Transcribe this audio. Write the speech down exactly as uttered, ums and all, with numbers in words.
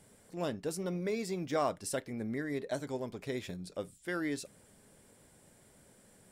Glenn does an amazing job dissecting the myriad ethical implications of various